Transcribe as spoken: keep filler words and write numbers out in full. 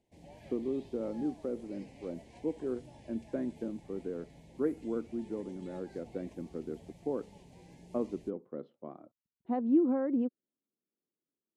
salute uh, new President Brent Booker and thank them for their great work rebuilding America. Thank them for their support of the Bill Press five. Have you heard you